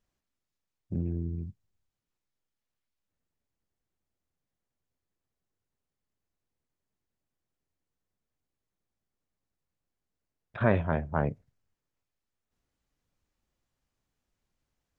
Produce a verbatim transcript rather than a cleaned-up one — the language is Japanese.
うん。はいはいはい。